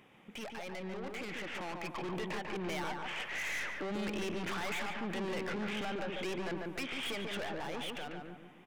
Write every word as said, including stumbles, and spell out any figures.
die einen Nothilfefonds gegründet hat im März, um eben freischaffenden Künstlern das Leben ein bisschen zu erleichtern.